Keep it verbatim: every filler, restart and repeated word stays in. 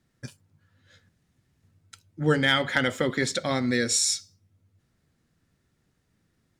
we're now kind of focused on this